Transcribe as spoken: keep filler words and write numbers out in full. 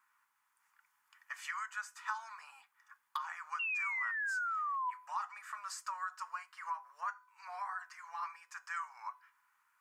If you would just tell me, I would do it. You bought me from the store to wake you up. What more do you want me to do?